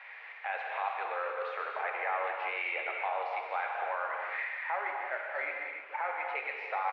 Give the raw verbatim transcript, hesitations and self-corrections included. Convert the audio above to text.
as popular of a sort of ideology and a policy platform. How are you, are you, how have you taken stock